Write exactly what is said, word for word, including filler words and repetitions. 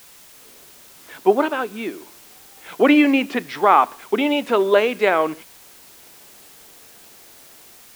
But what about you? What do you need to drop? What do you need to lay down